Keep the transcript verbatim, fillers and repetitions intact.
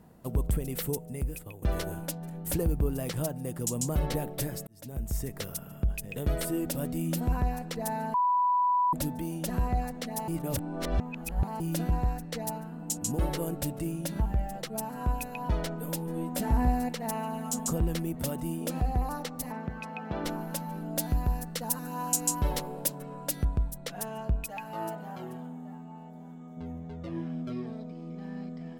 I work twenty-four, nigga. Oh, nigga. Flammable like hard liquor. When man jack test is none sicker. Them say body to be eat up. Move on to D. Don't retire now. Calling me body.